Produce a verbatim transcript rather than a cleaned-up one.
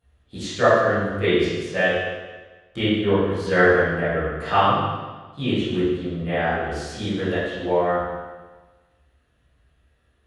He struck her in the face and said, "Did your preserver never come? He is with you now, the deceiver that you are."